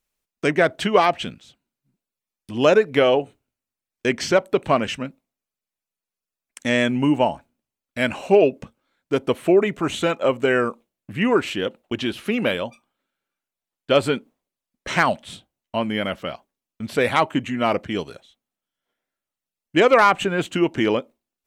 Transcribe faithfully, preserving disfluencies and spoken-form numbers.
they've got two options. Let it go, accept the punishment, and move on, and hope that the forty percent of their viewership, which is female, doesn't pounce on the N F L and say, how could you not appeal this? The other option is to appeal it